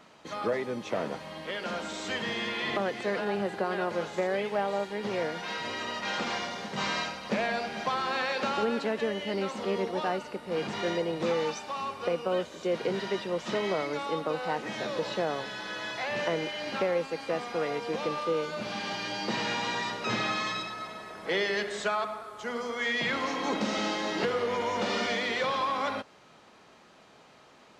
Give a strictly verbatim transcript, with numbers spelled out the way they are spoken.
Great in China. In a city. Well, it certainly has gone over very well over here. When JoJo and Kenny skated with Ice Capades for many years, they both did individual solos in both acts of the show, and very successfully, as you can see. It's up to you, New